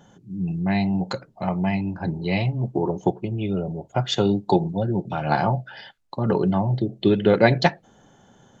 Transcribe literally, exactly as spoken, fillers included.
mang một cái- à, mang hình dáng một bộ đồng phục giống như là một pháp sư cùng với một bà lão có đội nón, tôi tôi đoán chắc